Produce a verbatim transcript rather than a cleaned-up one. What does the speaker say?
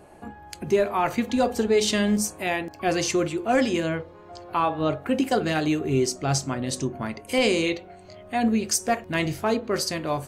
There are fifty observations, and as I showed you earlier, our critical value is plus minus two point eight, and we expect ninety-five percent of